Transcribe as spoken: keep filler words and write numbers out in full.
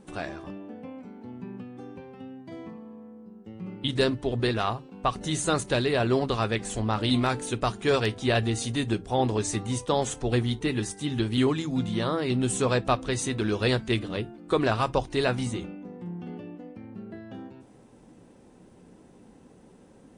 frère. Idem pour Bella, partie s'installer à Londres avec son mari Max Parker et qui a décidé de prendre ses distances pour éviter le style de vie hollywoodien et ne serait pas pressée de le réintégrer, comme l'a rapporté La Visée.